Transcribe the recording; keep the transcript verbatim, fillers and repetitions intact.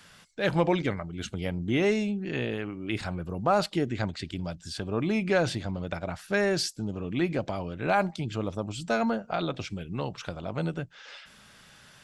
Έχουμε πολύ καιρό να μιλήσουμε για N B A. Ε, είχαμε Ευρωμπάσκετ, είχαμε ξεκίνημα της Ευρωλίγκας, είχαμε μεταγραφές στην Ευρωλίγκα, Power Rankings, όλα αυτά που συζητάγαμε. Αλλά το σημερινό, όπως καταλαβαίνετε,